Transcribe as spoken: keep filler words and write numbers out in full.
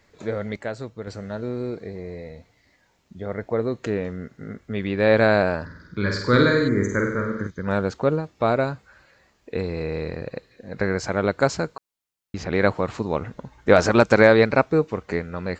Digo, en mi caso personal, eh, yo recuerdo que m- mi vida era la escuela y estar esperando que se terminara la escuela para eh, regresar a la casa y salir a jugar fútbol, ¿no? Iba a hacer la tarea bien rápido porque no me